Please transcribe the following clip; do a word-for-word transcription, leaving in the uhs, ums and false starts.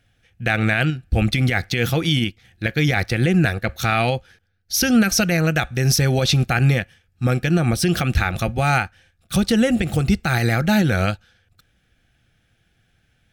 ดังนั้นผมจึงอยากเจอเขาอีกและก็อยากจะเล่นหนังกับเขาซึ่งนักแสดงระดับเดนเซลวอชิงตันเนี่ยมันก็นำมาซึ่งคำถามครับว่าเขาจะเล่นเป็นคนที่ตายแล้วได้เหรอ